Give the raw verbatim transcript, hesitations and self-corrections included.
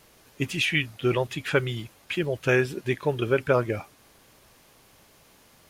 est issu de l'antique famille piémontaise des comtes de Valperga.